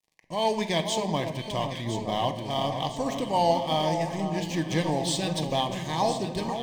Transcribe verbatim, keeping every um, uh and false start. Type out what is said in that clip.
Oh, we got so much to talk to you about. Uh, first of all, uh, just your general sense about how the Democrats